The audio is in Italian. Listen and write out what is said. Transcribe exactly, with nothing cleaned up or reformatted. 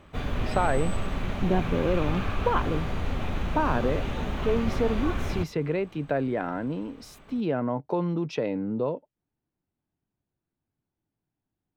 Sai? Davvero? Quali? Pare che i servizi segreti italiani stiano conducendo